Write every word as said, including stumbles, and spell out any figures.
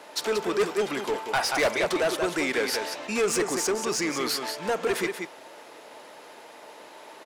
pelo poder público, hasteamento das bandeiras e execução dos hinos na Prefeitura.